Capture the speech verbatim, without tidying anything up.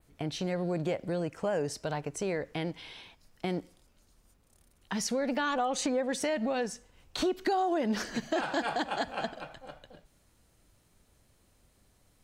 and she never would get really close, but I could see her. And, and I swear to God, all she ever said was, "Keep going."